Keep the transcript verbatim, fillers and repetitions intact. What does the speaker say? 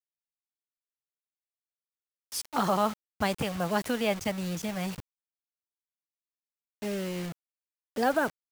อ๋อหมายถึงแบบว่าทุเรียนชะนีใช่ไหมเออแล้วแบบ